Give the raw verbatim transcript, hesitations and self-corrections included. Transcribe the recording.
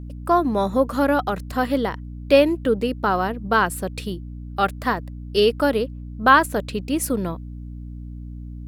ଏକ ମହୋଘର ଅର୍ଥ ହେଲା ଟେନ୍ ଟୁ ଦି ପାୱାର ବାଷଠି, ଅର୍ଥାତ୍ ଏକରେ ବାଷଠିଟି ଶୂନ ।